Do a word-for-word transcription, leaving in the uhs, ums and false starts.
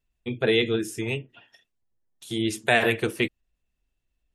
empregos, assim, que esperem que eu fique